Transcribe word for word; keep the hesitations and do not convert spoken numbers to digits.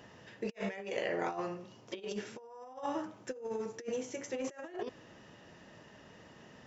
we get married at around twenty four to twenty six twenty seven